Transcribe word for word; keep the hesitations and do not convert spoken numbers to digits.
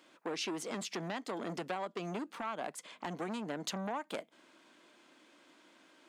where she was instrumental in developing new products and bringing them to market.